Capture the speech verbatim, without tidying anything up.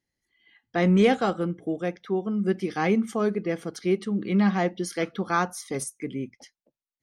Bei mehreren Prorektoren wird die Reihenfolge der Vertretung innerhalb des Rektorats festgelegt.